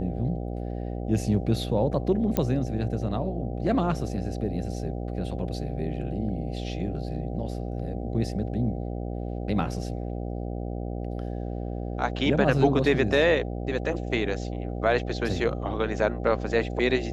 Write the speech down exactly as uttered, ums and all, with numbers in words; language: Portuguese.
viu? E assim, o pessoal, tá todo mundo fazendo cerveja artesanal, e é massa, assim, essa experiência, você, porque é a sua própria cerveja ali, estilos, e, nossa, é um conhecimento bem, bem massa, assim. Aqui em Pernambuco teve até, teve até feira, assim, várias pessoas Sim. se organizaram para fazer as feiras de